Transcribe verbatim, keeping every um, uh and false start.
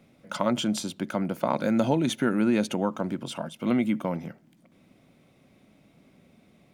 conscience has become defiled. And the Holy Spirit really has to work on people's hearts. But let me keep going here.